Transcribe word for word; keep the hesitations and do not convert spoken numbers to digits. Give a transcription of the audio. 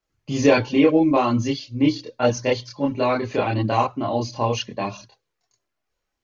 Diese Erklärung war an sich nicht als Rechtsgrundlage für einen Datenaustausch gedacht.